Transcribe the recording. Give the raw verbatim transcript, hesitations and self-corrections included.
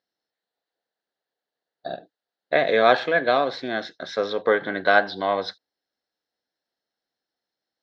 É. É, eu acho legal, assim, ess essas oportunidades novas.